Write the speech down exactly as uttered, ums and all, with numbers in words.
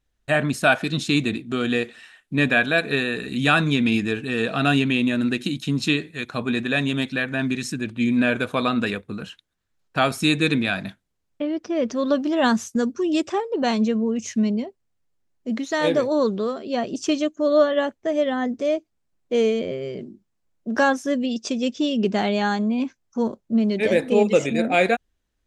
Her misafirin şeyidir böyle, ne derler, e, yan yemeğidir. E, ana yemeğin yanındaki ikinci e, kabul edilen yemeklerden birisidir. Düğünlerde falan da yapılır. Tavsiye ederim yani. Evet, evet, olabilir aslında. Bu yeterli bence, bu üç menü. E, güzel de Evet. oldu. Ya içecek olarak da herhalde e, gazlı bir içecek iyi gider yani bu menüde Evet, o diye olabilir. düşünüyorum. Ayran